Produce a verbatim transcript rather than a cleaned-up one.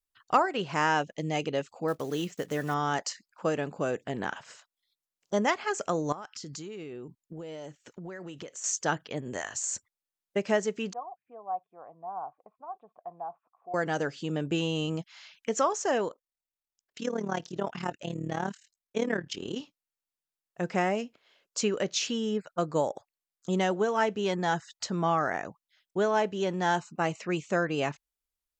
already have a negative core belief that they're not, quote unquote, enough. And that has a lot to do with where we get stuck in this. Because if you don't feel like you're enough, it's not just enough for another human being. It's also feeling like you don't have enough energy, okay, to achieve a goal. You know, will I be enough tomorrow? Will I be enough by three thirty after?